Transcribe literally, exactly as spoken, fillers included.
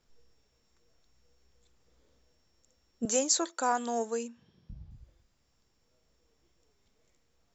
день сурка новый